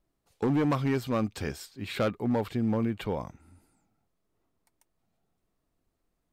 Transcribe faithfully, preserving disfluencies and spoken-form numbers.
Und wir machen jetzt mal einen Test. Ich schalte um auf den Monitor.